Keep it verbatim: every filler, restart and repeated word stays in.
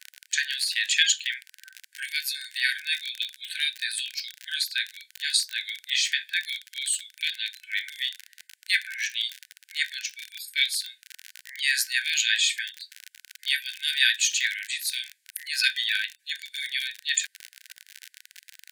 Przeniósł je ciężkiem, prowadzą wiernego do utraty z oczu prostego, jasnego i świętego głosu Pana, który mówi: nie bluźnij, nie bądź bałwochwalcą, nie znieważaj świąt, nie odmawiaj czci rodzicom, nie zabijaj, nie popełniaj, nie czytaj.